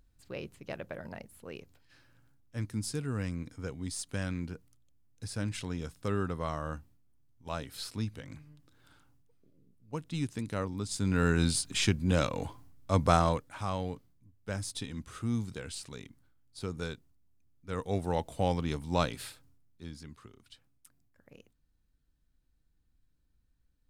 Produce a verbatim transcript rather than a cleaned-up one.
way to get a better night's sleep. And considering that we spend essentially a third of our life sleeping, mm-hmm. what do you think our listeners should know about how best to improve their sleep so that their overall quality of life is improved?